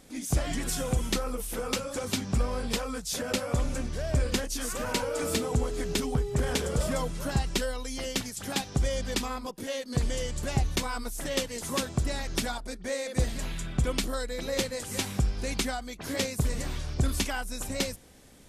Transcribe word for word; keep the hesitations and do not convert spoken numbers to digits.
Get your umbrella, fella, cause we blowing hella cheddar. I'm the that you better, cause no one can do it better. Yo, crack, early eighties, crack, baby, mama pavement, made back, fly Mercedes, work that, drop it, baby. Them pretty ladies, they drive me crazy. Them skies is haze.